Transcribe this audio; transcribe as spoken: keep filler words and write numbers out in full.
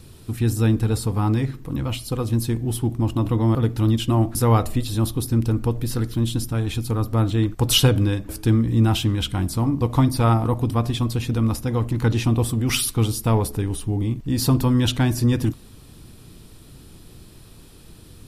jest zainteresowanych, ponieważ coraz więcej usług można drogą elektroniczną załatwić. W związku z tym ten podpis elektroniczny staje się coraz bardziej potrzebny, w tym i naszym mieszkańcom. Do końca roku dwa tysiące siedemnastego kilkadziesiąt osób już skorzystało z tej usługi i są to mieszkańcy nie tylko